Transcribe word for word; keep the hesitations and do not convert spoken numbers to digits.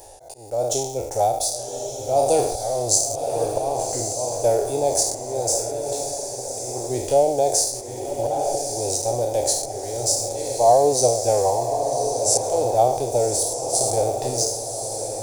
dodging the traps, rather parents were left to their inexperience. They would return next with wisdom and experience, borrows of their own, settle down to their responsibilities,